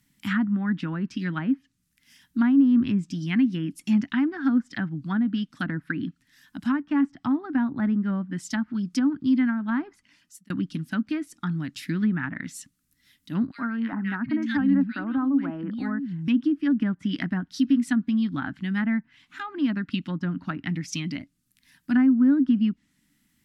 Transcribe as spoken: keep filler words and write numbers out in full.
add more joy to your life? My name is Deanna Yates, and I'm the host of Wanna Be Clutter-Free, a podcast all about letting go of the stuff we don't need in our lives so that we can focus on what truly matters. Don't worry, I'm not going to tell you to throw it all away or make you feel guilty about keeping something you love, no matter how many other people don't quite understand it. But I will give you